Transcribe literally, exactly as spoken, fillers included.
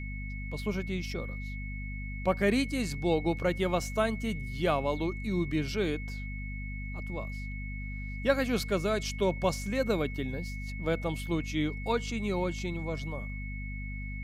Послушайте еще раз. «Покоритесь Богу, противостаньте дьяволу, и убежит от вас». Я хочу сказать, что последовательность в этом случае очень и очень важна.